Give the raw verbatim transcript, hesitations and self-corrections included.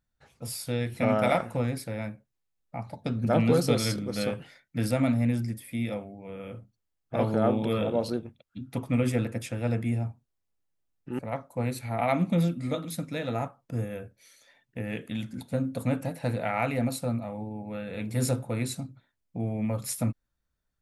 بس ف كانت ألعاب كويسة يعني. أعتقد كانت ألعاب كويسة بالنسبة بس بس لل... للزمن هي نزلت فيه، أو اه كانت ألعاب أو كانت ألعاب عظيمة. التكنولوجيا اللي كانت شغالة بيها. مم. ألعاب كويسة على ممكن دلوقتي مثلا تلاقي الألعاب آه، آه، ال- كانت التقنية بتاعتها عالية مثلا، أو آه، أجهزة كويسة وما بتستمتعش